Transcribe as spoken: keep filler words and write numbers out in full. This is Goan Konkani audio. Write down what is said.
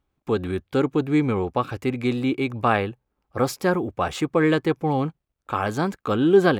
पदव्युत्तर पदवी मेळोवपाखातीर गेल्ली एक बायल रस्त्यार उपाशीं पडल्या तें पळोवन काळजांत कल्ल जालें.